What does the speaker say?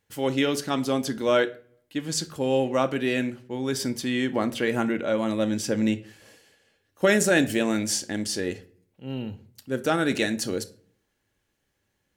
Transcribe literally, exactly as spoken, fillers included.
Before Heels comes on to gloat, give us a call, rub it in. We'll listen to you. one three hundred oh one eleven seventy. Queensland Villains, M C. Mm. They've done it again to us.